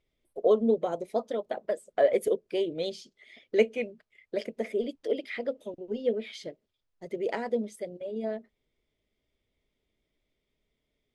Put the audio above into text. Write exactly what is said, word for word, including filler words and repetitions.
قُلنا بعد فترة وبتاع بس it's okay ماشي، لكن لكن تخيلي تقول لِك حاجة قوية وِحشة، هتبقي قاعدة مستنية